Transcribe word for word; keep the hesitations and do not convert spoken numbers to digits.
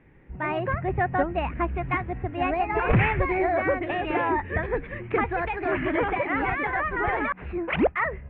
いっぱいスクショ撮ってハッシュタグつぶやいてね。全部です。ハッシュタグつぶやいてね。